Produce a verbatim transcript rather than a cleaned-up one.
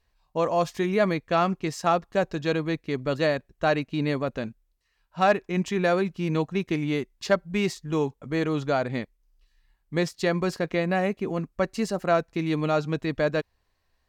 और ऑस्ट्रेलिया में काम के साबिका तजुर्बे के बगैर तारिकीन वतन। हर एंट्री लेवल की नौकरी के लिए छब्बीस लोग बेरोजगार हैं। मिस चैम्बर्स का कहना है कि उन पच्चीस अफराद के लिए मुलाजमतें पैदा